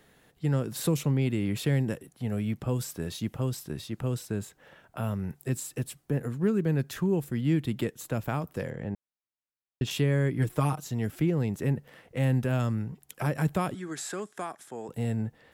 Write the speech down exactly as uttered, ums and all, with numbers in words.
you know, social media, you're sharing that, you know, you post this, you post this, you post this. Um, it's it's been really been a tool for you to get stuff out there and to share your thoughts and your feelings. And and um, I, I thought you were so thoughtful in